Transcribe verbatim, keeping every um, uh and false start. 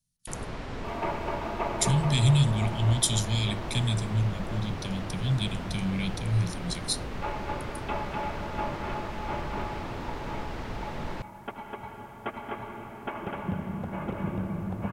Trumpi hinnangul on otsus vajalik Kennedy mõrva puudutavate vandenõuteooriate ühildamiseks.